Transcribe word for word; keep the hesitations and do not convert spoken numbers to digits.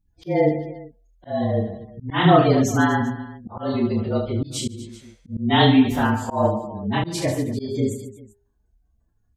که ننایرزمند، حالا یه انقلاب که هیچی نه لویی فنخال نه هیچ کسی دیگه که